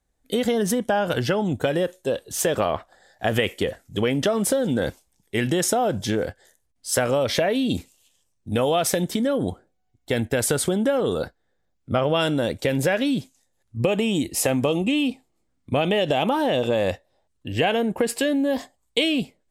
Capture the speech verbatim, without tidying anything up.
est réalisé par Jaume Colette Serra, avec Dwayne Johnson, Hilde Sodge, Sarah Shahi, Noah Centino, Kentassa Swindle, Marwan Kenzari, Buddy Sambongi, Mohamed Amer, Jalen Kristen et